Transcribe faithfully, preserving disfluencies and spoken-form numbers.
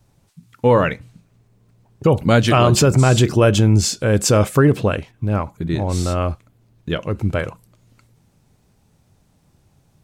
Alrighty. Cool. Magic um, so that's Magic Legends. It's uh, free to play now. It is. On uh, yep. open beta.